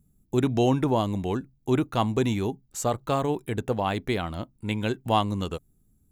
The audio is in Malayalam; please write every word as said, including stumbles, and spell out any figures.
ഒരു ബോണ്ട് വാങ്ങുമ്പോൾ ഒരു കമ്പനിയോ സർക്കാരോ എടുത്ത വായ്പയാണ് നിങ്ങൾ വാങ്ങുന്നത്.